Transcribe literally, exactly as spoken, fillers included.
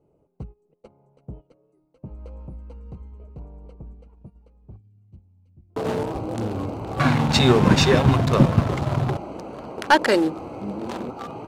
ciwo ba shi an mutuwa. Haka ne.